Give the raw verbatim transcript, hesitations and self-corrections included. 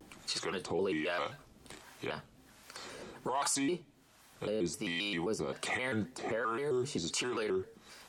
She's gonna totally, yeah. Yeah. Roxy is the, was a Cairn Terrier. She's a cheerleader.